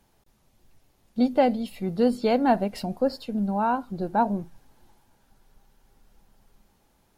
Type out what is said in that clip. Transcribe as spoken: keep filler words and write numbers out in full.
L'Italie fut deuxième avec son costume noir de baron.